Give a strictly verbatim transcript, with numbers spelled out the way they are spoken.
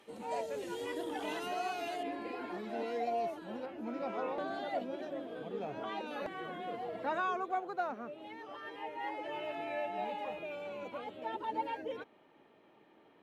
কাকা আলু কম কত